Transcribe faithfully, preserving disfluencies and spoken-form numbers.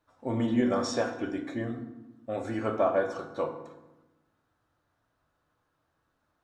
Au milieu d'un cercle d'écume, on vit reparaître Top.